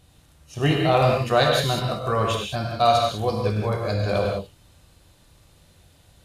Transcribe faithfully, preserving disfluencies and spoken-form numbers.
Three armed tribesmen approached and asked what the boy entailed.